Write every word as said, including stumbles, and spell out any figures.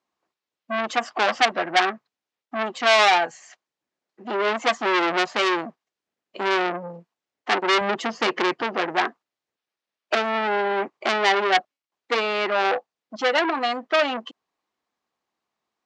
muchas cosas, ¿verdad? Muchas vivencias y, no sé, em, también muchos secretos, ¿verdad? En, en la vida. Pero llega el momento en que